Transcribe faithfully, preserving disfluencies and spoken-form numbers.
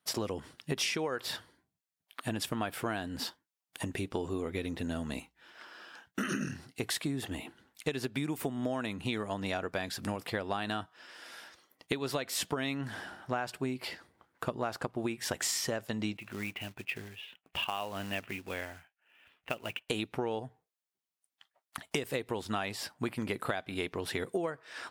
It's little. It's short, and it's for my friends and people who are getting to know me. Excuse me. It is a beautiful morning here on the Outer Banks of North Carolina. It was like spring last week, last couple weeks, like seventy degree temperatures, pollen everywhere. Felt like April. If April's nice, we can get crappy Aprils here. Or